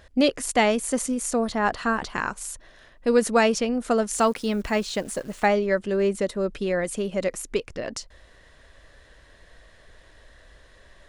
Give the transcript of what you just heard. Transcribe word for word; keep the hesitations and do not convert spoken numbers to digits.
Next day, Sissy sought out Harthouse, who was waiting, full of sulky impatience at the failure of Louisa to appear as he had expected.